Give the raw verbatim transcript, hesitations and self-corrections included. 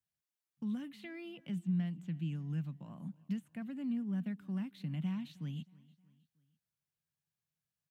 Luxury is meant to be livable. Discover the new leather collection at Ashley.